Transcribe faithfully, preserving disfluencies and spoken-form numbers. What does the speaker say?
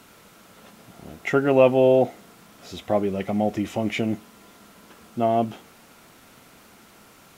Uh, trigger level, this is probably like a multi-function knob.